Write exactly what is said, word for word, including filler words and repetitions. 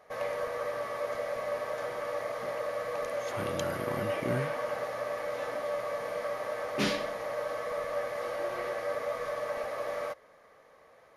Find the right one here.